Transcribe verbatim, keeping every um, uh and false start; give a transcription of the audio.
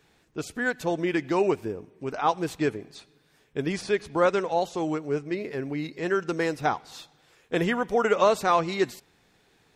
The Spirit told me to go with them without misgivings. And these six brethren also went with me, and we entered the man's house. And he reported to us how he had